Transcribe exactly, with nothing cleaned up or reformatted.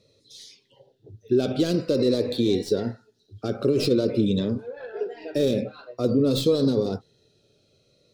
La pianta della chiesa, a croce latina, è ad una sola navata.